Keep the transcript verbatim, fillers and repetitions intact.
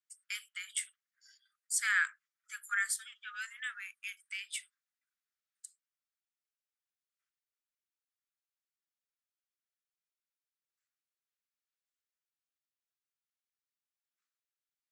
el techo. O sea, de corazón yo veo de una vez el techo.